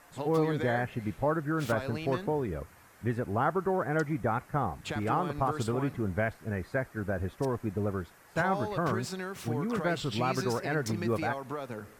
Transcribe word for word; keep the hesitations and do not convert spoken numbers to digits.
Oil and gas should be part of your investment Philemon. portfolio. Visit Labrador Energy dot com. Chapter Beyond one, the possibility to invest in a sector that historically delivers sound Paul, returns, when you invest with Labrador Energy, you have... Our brother.